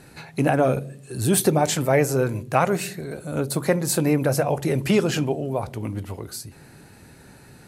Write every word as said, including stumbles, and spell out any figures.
in einer systematischen Weise dadurch äh, zur Kenntnis zu nehmen, dass er auch die empirischen Beobachtungen mit berücksichtigt.